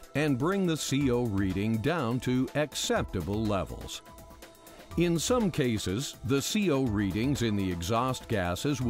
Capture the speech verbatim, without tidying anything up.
and bring the C O reading down to acceptable levels. In some cases, the C O readings in the exhaust gases will